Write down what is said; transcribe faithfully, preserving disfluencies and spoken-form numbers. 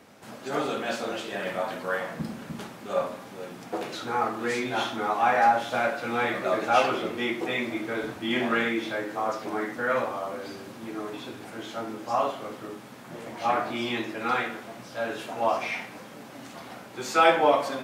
There was a misunderstanding about the grant. The, the, it's not raised. It's not, now, I asked that tonight because that was a big thing because being raised, I talked to Mike Farrell about it. And, you know, he said the first time the files go through. I talked to Ian tonight, that is flush. The sidewalks in